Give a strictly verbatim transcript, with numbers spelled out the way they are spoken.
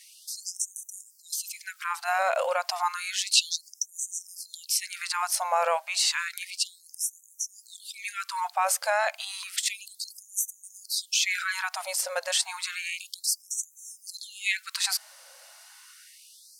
Tak naprawdę uratowano jej życie. Nie wiedziała, co ma robić, nie wiedziała. Miała tą opaskę i przyjechali ratownicy medyczni i udzielili jej. Jakby to się